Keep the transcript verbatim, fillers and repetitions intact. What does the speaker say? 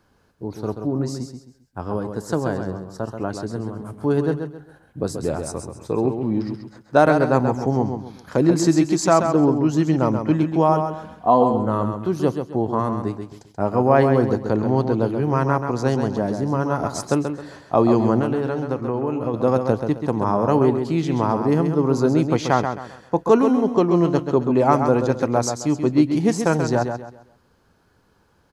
ورسره پوه نه شي هغه وایي ته څه وایې سر خلاصېدل معنا پوهېدل بس بیا سره وپوهېږو دارنګه دا مفهوم هم خلیل صدیقي صاحب د اردو ژبې نامتو لیکوال او نامتو ژبپوهان دی هغه وایي وایي د کلمو د لغوي معنا پر ځای مجازي معنا اخیستل او یو منلی رنګ درلول او دغه ترتیب ته محاوره ویل کېږي محاورې هم د ورځنۍ په شان په کلونو کلونو د قبول عام درجه ترلاسه کوي په دې کې هېڅ رنګ زیات